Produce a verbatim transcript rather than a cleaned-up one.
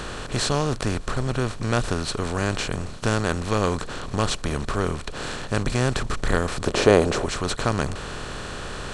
He saw that the primitive methods of ranching then in vogue must be improved, and began to prepare for the change which was coming.